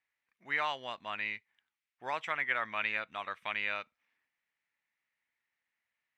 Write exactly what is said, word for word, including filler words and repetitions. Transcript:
We all want money. We're all trying to get our money up, not our funny up.